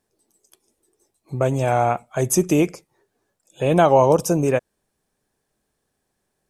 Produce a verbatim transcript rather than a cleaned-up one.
Baina, aitzitik, lehenago agortzen dira emakumeak.